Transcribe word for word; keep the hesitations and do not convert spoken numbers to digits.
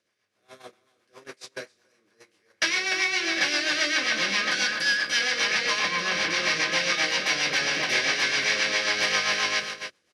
Um, don't expect anything big here.